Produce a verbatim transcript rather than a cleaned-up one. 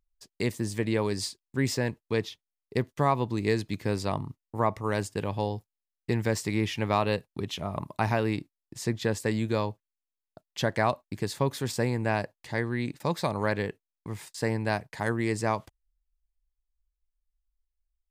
if this video is recent, which it probably is because um Rob Perez did a whole investigation about it, which um I highly suggest that you go check out, because folks were saying that Kyrie, folks on Reddit were saying that Kyrie is out